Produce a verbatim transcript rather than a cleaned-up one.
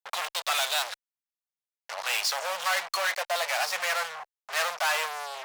kurto talaga. Okay, so kung hardcore ka talaga kasi meron meron tayong